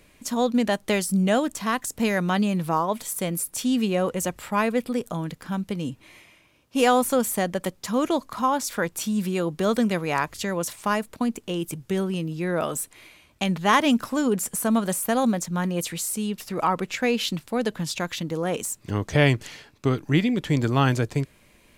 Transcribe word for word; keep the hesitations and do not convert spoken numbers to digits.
told me that there's no taxpayer money involved since T V O is a privately owned company. He also said that the total cost for T V O building the reactor was five point eight billion euros, and that includes some of the settlement money it's received through arbitration for the construction delays. Okay, but reading between the lines, I think